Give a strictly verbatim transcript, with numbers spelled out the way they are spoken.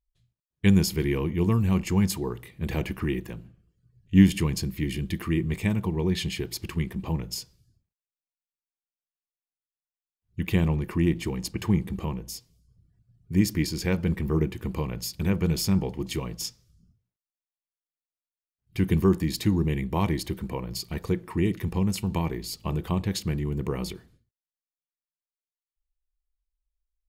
In this video, you'll learn how joints work and how to create them. Use joints in Fusion to create mechanical relationships between components. You can only create joints between components. These pieces have been converted to components and have been assembled with joints. To convert these two remaining bodies to components, I click Create Components from Bodies on the context menu in the browser.